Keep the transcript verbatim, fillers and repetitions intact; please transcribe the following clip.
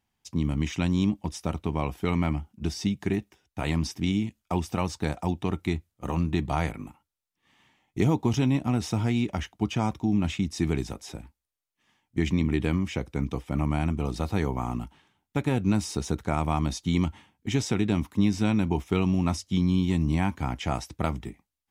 S tím myšlením odstartoval filmem The Secret, tajemství, australské autorky Rhondy Byrne. Jeho kořeny ale sahají až k počátkům naší civilizace. Běžným lidem však tento fenomén byl zatajován. Také dnes se setkáváme s tím, že se lidem v knize nebo filmu nastíní jen nějaká část pravdy.